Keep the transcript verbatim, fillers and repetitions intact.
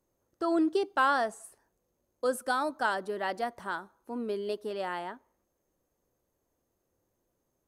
तो उनके पास उस गांव का जो राजा था वो मिलने के लिए आया।